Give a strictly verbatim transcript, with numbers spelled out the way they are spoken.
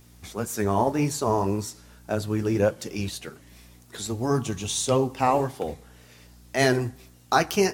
Let's sing all these songs as we lead up to Easter, because the words are just so powerful. And I can't